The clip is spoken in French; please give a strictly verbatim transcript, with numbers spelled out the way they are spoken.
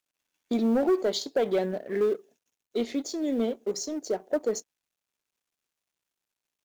Il mourut à Shippagan le et fut inhumé au cimetière protestant.